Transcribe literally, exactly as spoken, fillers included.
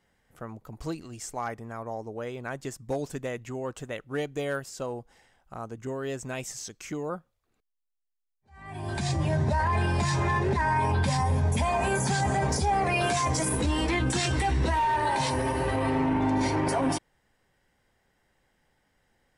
from completely sliding out all the way. And I just bolted that drawer to that rib there, so uh, the drawer is nice and secure. Your body on my mind, got a taste for the cherry. I just need to take a bite. Don't